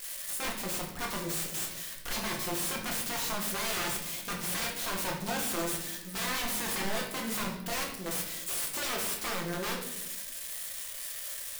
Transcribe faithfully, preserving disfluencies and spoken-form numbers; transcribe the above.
symptoms of prejudices, prejudice, superstitions, lies, exactions, abuses, variances, iniquities, and darkness still stand, right?